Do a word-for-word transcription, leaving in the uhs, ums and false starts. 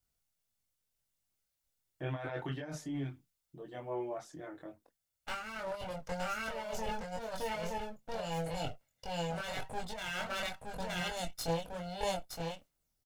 El maracuyá sí, lo llamo así acá. Ah, bueno, entonces quiere decir un postre, que es maracuyá, maracuyá, con leche, con leche.